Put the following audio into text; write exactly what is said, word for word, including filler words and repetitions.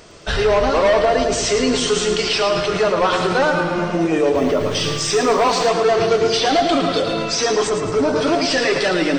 Birodaring sening so'zingga ishonib turgan vaqtida unga yolg'on gapirish. Seni rost gapiryapti deb ishonib turibdi. Sen bo'lsa bilib turib ishonayotganligini